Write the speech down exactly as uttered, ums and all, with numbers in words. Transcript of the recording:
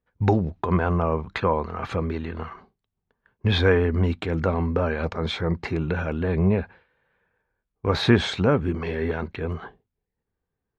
bok om en av klanerna, familjerna. Nu säger Mikael Damberg att han känt till det här länge. Vad sysslar vi med egentligen?